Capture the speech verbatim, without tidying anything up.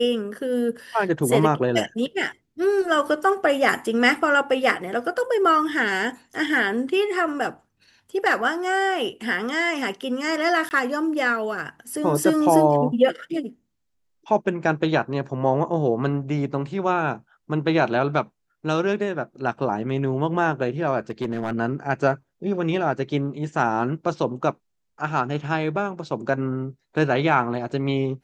เองคือค่อนข้างจะถูกเศรษฐกิจแบมากๆเลยแหละบนี้เนี่ยอืมเราก็ต้องประหยัดจริงไหมพอเราประหยัดเนี่ยเราก็ต้องไปมองหาอาหารที่ทำแบบที่แบบว่าง่ายหาง่ายหากินง่ายและราคาย่อมเยาอ่ะซึ่โอ้งซึ่งแต่พอ ซึ่งจะมีเยอะขึ้นพอเป็นการประหยัดเนี่ยผมมองว่าโอ้โหมันดีตรงที่ว่ามันประหยัดแล้วแบบเราเลือกได้แบบหลากหลายเมนูมากๆเลยที่เราอาจจะกินในวันนั้นอาจจะเฮ้ยวันนี้เราอาจจะกินอีสานผสมกับอาหารไทยๆบ้างผสมกันหลายๆอย่างเลยอาจจะมี